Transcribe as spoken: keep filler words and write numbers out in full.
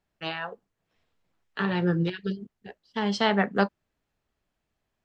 แล้วอะไรแบบเนี้ยมันแบบใช่ใช่แบบแล้ว